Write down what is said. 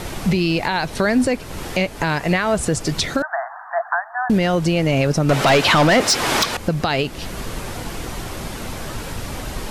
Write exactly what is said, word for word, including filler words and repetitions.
The uh, forensic uh, analysis determined that unknown male D N A was on the bike helmet, the bike,